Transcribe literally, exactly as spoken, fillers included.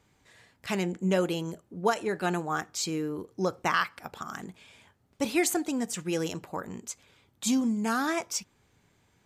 kind of noting what you're going to want to look back upon. But here's something that's really important. Do not